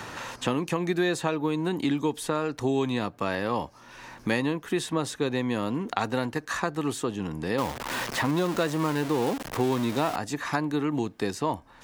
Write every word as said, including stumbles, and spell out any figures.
저는 경기도에 살고 있는 일곱 살 도원이 아빠예요. 매년 크리스마스가 되면 아들한테 카드를 써주는데요. 작년까지만 해도 도원이가 아직 한글을 못 떼서